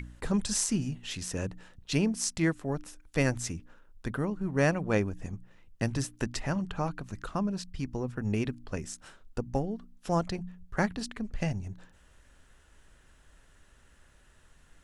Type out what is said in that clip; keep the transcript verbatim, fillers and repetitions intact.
"Come to see," she said, "James Steerforth's Fancy, the girl who ran away with him, and is the town talk of the commonest people of her native place, the bold, flaunting, practised companion